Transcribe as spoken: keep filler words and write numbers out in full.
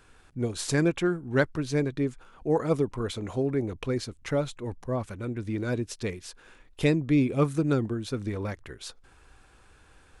No senator, representative, or other person holding a place of trust or profit under the United States can be of the numbers of the electors.